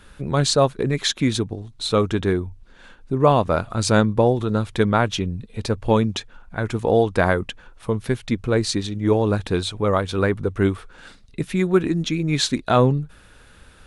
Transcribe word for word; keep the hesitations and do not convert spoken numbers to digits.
myself inexcusable so to do, the rather as I am bold enough to imagine it a point out of all doubt from fifty places in your letters where I to labour the proof, if you would ingeniously own